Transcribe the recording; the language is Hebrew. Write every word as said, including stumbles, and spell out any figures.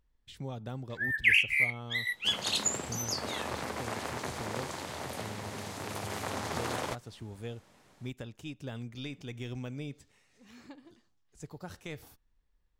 לשמוע אדם רעות בשפה... פסה שהוא עובר מאיטלקית לאנגלית לגרמנית. זה כל כך כיף.